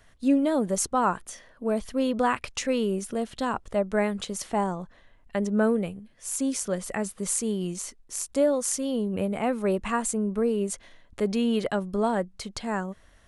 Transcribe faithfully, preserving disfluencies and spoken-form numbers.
You know the spot where three black trees lift up their branches fell, and moaning, ceaseless as the seas, still seem in every passing breeze the deed of blood to tell.